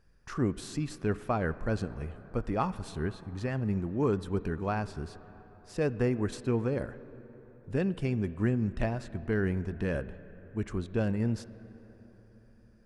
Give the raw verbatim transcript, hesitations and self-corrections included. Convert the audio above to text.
Troops ceased their fire presently, but the officers, examining the woods with their glasses, said they were still there. Then came the grim task of burying the dead, which was done in